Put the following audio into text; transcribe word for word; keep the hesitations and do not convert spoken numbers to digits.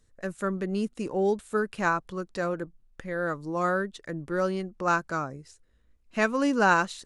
and from beneath the old fur cap looked out a pair of large and brilliant black eyes. Heavily lashed,